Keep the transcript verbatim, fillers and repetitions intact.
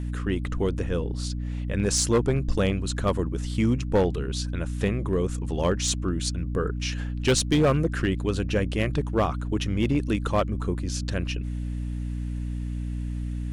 creek toward the hills, and this sloping plain was covered with huge boulders and a thin growth of large spruce and birch. Just beyond the creek was a gigantic rock, which immediately caught Mukoki's attention.